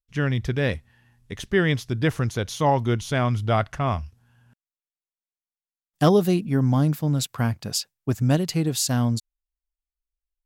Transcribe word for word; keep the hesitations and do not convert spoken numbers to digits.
Journey today. Experience the difference at sol good sounds dot com. Elevate your mindfulness practice with meditative sounds.